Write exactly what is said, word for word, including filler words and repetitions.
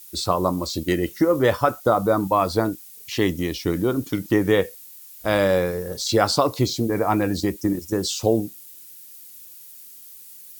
sağlanması gerekiyor ve hatta ben bazen şey diye söylüyorum, Türkiye'de e, siyasal kesimleri analiz ettiğinizde sol